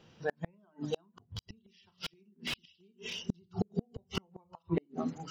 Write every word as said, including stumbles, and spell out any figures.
vous avez un lien, téléchargez le fichier, il est trop gros pour que j'envoie par mail. Donc